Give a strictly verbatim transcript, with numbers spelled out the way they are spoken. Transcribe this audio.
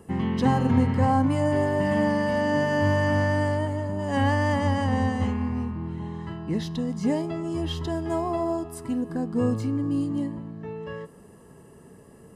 Czarny kamień jeszcze dzień, jeszcze noc, kilka godzin minie.